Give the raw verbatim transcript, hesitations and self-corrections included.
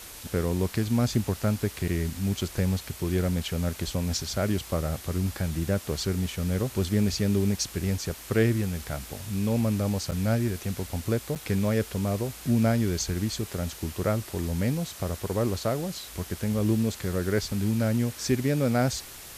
Pero lo que es más importante que muchos temas que pudiera mencionar que son necesarios para, para un candidato a ser misionero, pues viene siendo una experiencia previa en el campo. No mandamos a nadie de tiempo completo que no haya tomado un año de servicio transcultural por lo menos para probar las aguas, porque tengo alumnos que regresan de un año sirviendo en A S